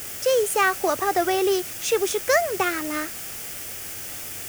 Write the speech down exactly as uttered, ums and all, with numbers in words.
这下火炮的威力是不是更大了？